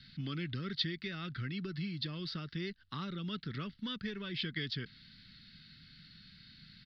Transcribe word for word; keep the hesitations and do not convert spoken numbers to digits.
મને ડર છે કે આ ઘણી બધી ઈજાઓ સાથે આ રમત રફમાં ફેરવાઈ શકે છે.